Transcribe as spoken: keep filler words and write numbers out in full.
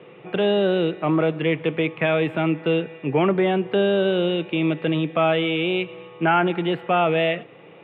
ਅੰਮ੍ਰਿਤ ਦ੍ਰਿਸ਼ਟ ਪੇਖਿਆ ਹੋਏ ਸੰਤ, ਗੁਣ ਬੇਅੰਤ ਕੀਮਤ ਨਹੀਂ ਪਾਏ। ਨਾਨਕ ਜਿਸ ਭਾਵੈ